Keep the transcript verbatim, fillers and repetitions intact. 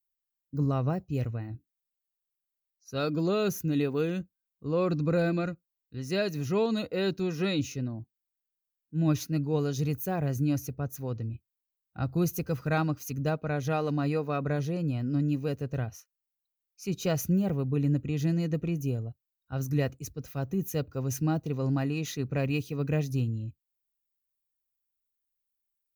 Глава первая. «Согласны ли вы, лорд Брэмер, взять в жены эту женщину?» Мощный голос жреца разнесся под сводами. Акустика в храмах всегда поражала мое воображение, но не в этот раз. Сейчас нервы были напряжены до предела, а взгляд из-под фаты цепко высматривал малейшие прорехи в ограждении.